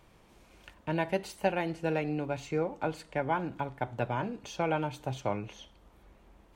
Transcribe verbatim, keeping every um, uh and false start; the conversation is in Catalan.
En aquests terrenys de la innovació els que van al capdavant solen estar sols.